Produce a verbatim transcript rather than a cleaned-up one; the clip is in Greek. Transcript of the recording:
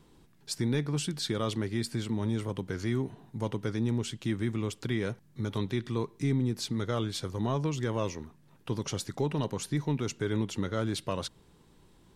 Στην έκδοση της Ιεράς Μεγίστης Μονής Βατοπεδίου, Βατοπεδινή Μουσική Βίβλος τρία, με τον τίτλο «Ύμνη της Μεγάλης Εβδομάδος», διαβάζουμε το δοξαστικό των αποστήχων του εσπερινού της Μεγάλης Παρασκευής.